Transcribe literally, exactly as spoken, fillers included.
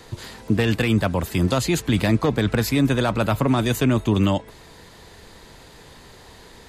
del treinta por ciento. Así explica en COPE el presidente de la plataforma de ocio nocturno,